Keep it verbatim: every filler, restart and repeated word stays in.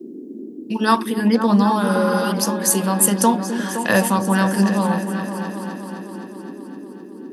On l'a emprisonné pendant, heu, il me semble que c'est vingt-sept ans, heu, enfin qu'on l'a emprisonné pendant